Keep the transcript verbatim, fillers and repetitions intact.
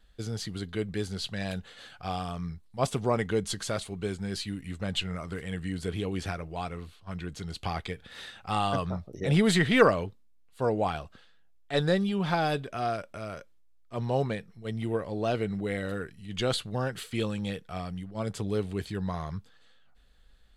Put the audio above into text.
business. He was a good businessman. Um, must have run a good, successful business. You, you've mentioned in other interviews that he always had a wad of hundreds in his pocket. Um, yeah. And he was your hero for a while. And then you had uh, uh, a moment when you were eleven where you just weren't feeling it. Um, you wanted to live with your mom.